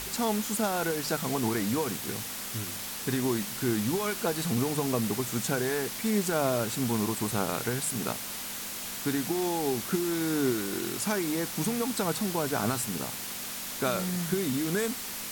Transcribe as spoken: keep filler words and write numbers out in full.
처음 수사를 시작한 건 올해 이월이고요. 음. 그리고 그 유월까지 정종성 감독을 두 차례 피의자 신분으로 조사를 했습니다. 그리고 그 사이에 구속영장을 청구하지 않았습니다. 그러니까 음. 그 이유는